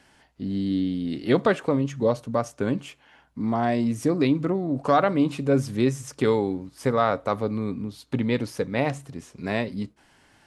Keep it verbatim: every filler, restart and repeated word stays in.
E eu particularmente gosto bastante, mas eu lembro claramente das vezes que eu, sei lá, tava no- nos primeiros semestres, né?